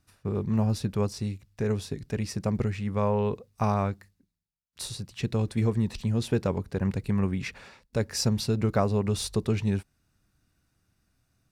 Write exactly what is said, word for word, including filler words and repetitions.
v mnoha situacích, kterou si, který si tam prožíval a co se týče toho tvýho vnitřního světa, o kterém taky mluvíš, tak jsem se dokázal dost totožnit.